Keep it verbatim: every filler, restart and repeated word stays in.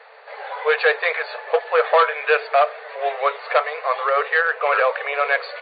which I think has hopefully hardened us up for what's coming on the road here, going to El Camino next